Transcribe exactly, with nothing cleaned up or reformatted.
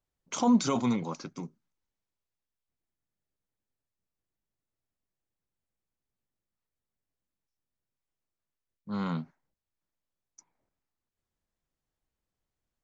처음 들어보는 것 같아, 또. 음,